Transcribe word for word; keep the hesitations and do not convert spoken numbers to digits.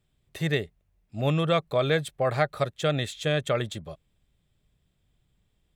ଥିରେ ମୁନୁର କଲେଜ୍ ପଢ଼ା ଖର୍ଚ୍ଚ ନିଶ୍ଚୟ ଚଳିଯିବ ।